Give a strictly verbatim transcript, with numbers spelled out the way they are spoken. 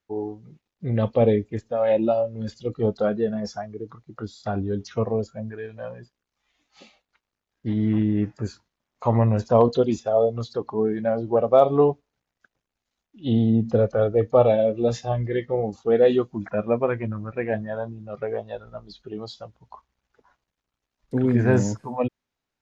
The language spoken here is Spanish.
Una pared que estaba ahí al lado nuestro quedó toda llena de sangre porque pues salió el chorro de sangre de una vez. Y pues como no estaba autorizado nos tocó de una vez guardarlo y tratar de parar la sangre como fuera y ocultarla para que no me regañaran y no regañaran a mis primos tampoco. Uy, Porque esa es no. como